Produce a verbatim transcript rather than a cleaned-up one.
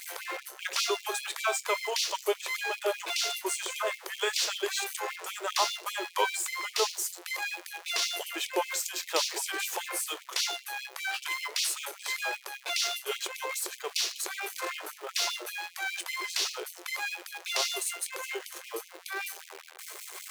Legst du mich krass kaputt, doch wenn ich nicht mehr da bin, muss ich weinen, wie lächerlich du deine Hand beim Boxen benutzt. Und ich box dich kaputt, ich seh dich fotze im Club. Steh mir mit Zärtlichkeit. Ja, ich box dich kaputt, so viel mehr. Ich bin nicht leid. Alles ist zu viel.